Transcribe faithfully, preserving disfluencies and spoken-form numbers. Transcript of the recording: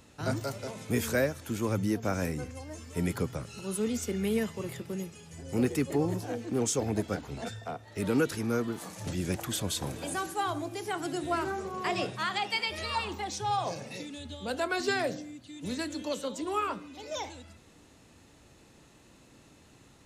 Hein? Mes frères, toujours habillés pareil. Et mes copains. Rosoli, c'est le meilleur pour les créponnés. On était pauvres, mais on s'en rendait pas compte. Et dans notre immeuble, on vivait tous ensemble. Les enfants, montez faire vos devoirs. Allez, arrêtez d'écrire, il fait chaud. Madame Agege, vous êtes du Constantinois?